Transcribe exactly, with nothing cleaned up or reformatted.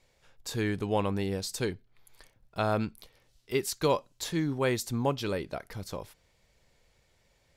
to the one on the E S two. Um, it's got two ways to modulate that cutoff.